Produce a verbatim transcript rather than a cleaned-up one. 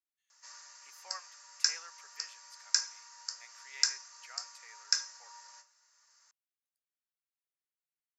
He formed Taylor Provisions Company and created John Taylor's Pork Roll.